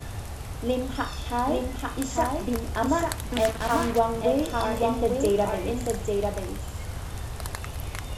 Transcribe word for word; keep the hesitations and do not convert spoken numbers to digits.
Lim Hak-tai, Ishaq bin Ahmad, and Han Guangwei are in the database.